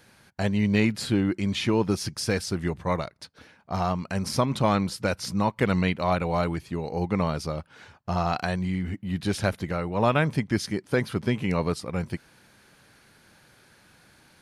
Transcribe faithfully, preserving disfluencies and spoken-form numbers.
and you need to ensure the success of your product. Um, and sometimes that's not going to meet eye to eye with your organizer, uh, and you you just have to go, well, I don't think this. Get, thanks for thinking of us. I don't think.